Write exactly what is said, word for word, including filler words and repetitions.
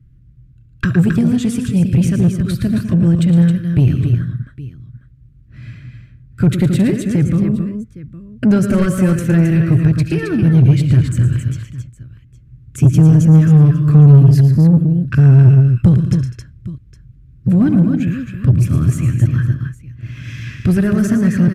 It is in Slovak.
a uvidela, že si k nej prisadla postava oblečená bielom. Kočka, čo je s tebou? Dostala si od frajera kopačky, alebo nevieš tancovať? Cítila z neho kolínsku a pot. Vôňu muža, pomyslela si Adela. Pozerala sa na chlapa